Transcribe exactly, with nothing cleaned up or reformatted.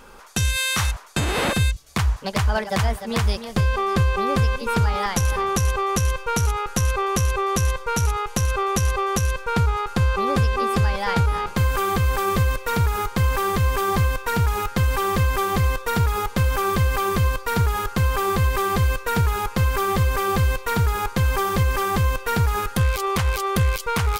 Make it power the best music. Music is my life. Music is my life.